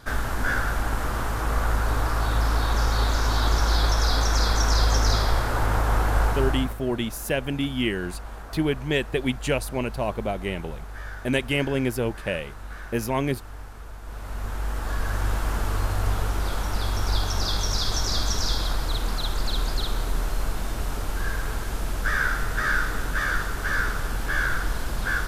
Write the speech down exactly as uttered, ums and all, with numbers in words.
thirty, forty, seventy years to admit that we just want to talk about gambling and that gambling is okay as long as